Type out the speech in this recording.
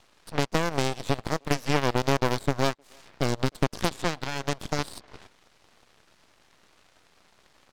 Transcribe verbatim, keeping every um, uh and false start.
ce matin, mais j'ai le grand plaisir et l'honneur de recevoir euh, notre très cher Brian France.